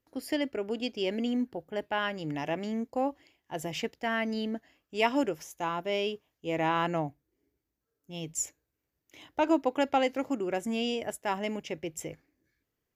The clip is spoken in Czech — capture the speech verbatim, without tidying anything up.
zkusili probudit jemným poklepáním na ramínko a zašeptáním Jahodo, vstávej, je ráno. Nic. Pak ho poklepali trochu důrazněji a stáhli mu čepici.